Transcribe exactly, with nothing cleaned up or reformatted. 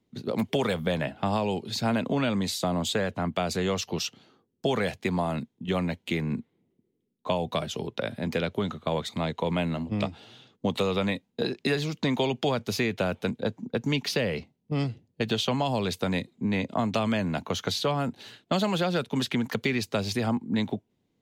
purjevene. Hän haluaa, siis hänen unelmissaan on se, että hän pääsee joskus purjehtimaan jonnekin kaukaisuuteen. En tiedä kuinka kauaksi hän aikoo mennä, mutta, mm. mutta tota niin, ja just niin kuin ollut puhetta siitä, että, että, että, että miksei. Mm. Että jos se on mahdollista, niin, niin antaa mennä, koska se onhan, ne on semmoisia asioita kumminkin, mitkä pidistää siis ihan niin kuin